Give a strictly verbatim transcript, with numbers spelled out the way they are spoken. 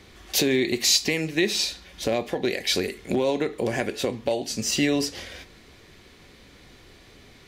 To extend this, so I'll probably actually weld it or have it sort of bolts and seals.